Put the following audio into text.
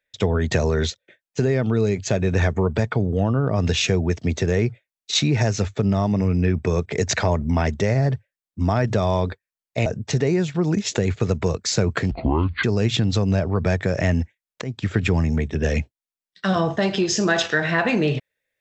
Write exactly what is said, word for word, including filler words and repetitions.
storytellers. Today, I'm really excited to have Rebecca Warner on the show with me today. She has a phenomenal new book. It's called My Dad, My Dog. And today is release day for the book. So congratulations on that, Rebecca. And thank you for joining me today. Oh, thank you so much for having me.